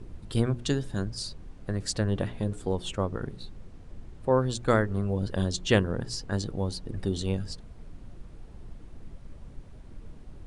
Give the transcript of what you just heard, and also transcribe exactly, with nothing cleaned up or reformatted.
He came up to the fence and extended a handful of strawberries, for his gardening was as generous as it was enthusiastic.